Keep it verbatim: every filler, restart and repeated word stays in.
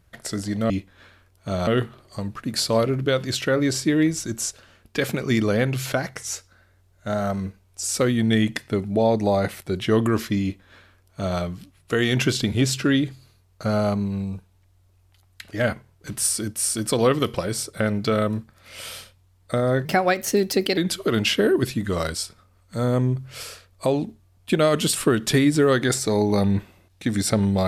As you know, uh, I'm pretty excited about the Australia series. It's definitely land facts. Um, so unique, the wildlife, the geography, uh, very interesting history. Um, yeah, it's it's it's all over the place, and um, uh, can't wait to to get into it and share it with you guys. Um, I'll, you know, just for a teaser, I guess I'll um, give you some of my